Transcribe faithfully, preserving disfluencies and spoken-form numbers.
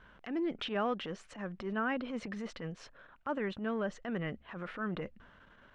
Eminent geologists have denied his existence, others no less eminent have affirmed it.